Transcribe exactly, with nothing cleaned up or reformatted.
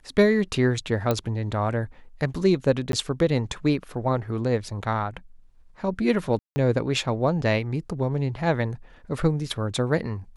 Spare your tears, dear husband and daughter, and believe that it is forbidden to weep for one who lives in God. How beautiful to know that we shall one day meet the woman in heaven of whom these words are written.